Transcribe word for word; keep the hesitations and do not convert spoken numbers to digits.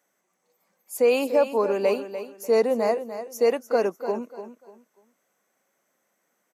செய்க பொருளை செருணர் செருக்கறுக்கும்